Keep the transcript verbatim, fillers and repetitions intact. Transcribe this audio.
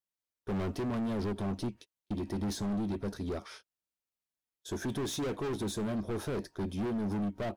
comme un témoignage authentique qu'il était descendu des patriarches. Ce fut aussi à cause de ce même prophète que Dieu ne voulut pas